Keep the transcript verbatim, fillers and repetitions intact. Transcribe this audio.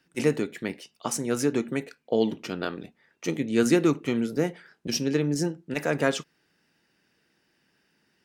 dile dökmek, aslında yazıya dökmek oldukça önemli. Çünkü yazıya döktüğümüzde düşüncelerimizin ne kadar gerçek